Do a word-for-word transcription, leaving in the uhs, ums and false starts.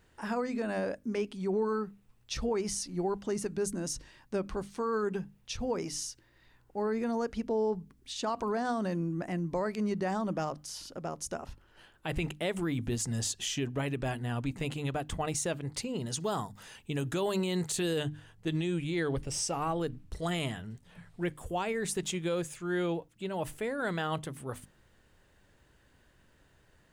how are you going to make your choice, your place of business, the preferred choice? Or are you going to let people shop around and, and bargain you down about about stuff? I think every business should right about now be thinking about twenty seventeen as well. You know, going into the new year with a solid plan requires that you go through, you know, a fair amount of ref-